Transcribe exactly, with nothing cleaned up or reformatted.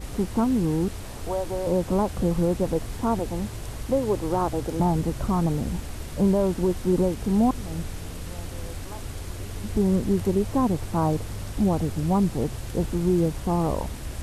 To some youth, where there is likelihood of extravagance, they would rather demand economy. In those which relate to morning, being easily satisfied, what is wanted is real sorrow.